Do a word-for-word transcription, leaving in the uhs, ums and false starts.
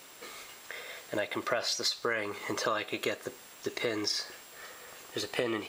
and I compressed the spring until I could get the, the pins. There's a pin in